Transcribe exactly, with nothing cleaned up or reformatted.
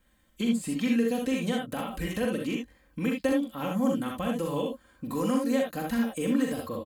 ᱤᱧ ᱥᱤᱜᱤᱞ ᱞᱮᱠᱟᱛᱮ ᱤᱧᱟᱹᱜ ᱫᱟᱜ ᱯᱷᱤᱞᱴᱟᱨ ᱞᱟᱹᱜᱤᱫ ᱢᱤᱫᱴᱟᱝ ᱟᱨᱦᱚᱸ ᱱᱟᱯᱟᱭ ᱫᱚᱦᱚ ᱜᱚᱱᱚᱝ ᱨᱮᱭᱟᱜ ᱠᱟᱛᱷᱟ ᱮᱢ ᱞᱮᱫᱟ ᱠᱚ ᱾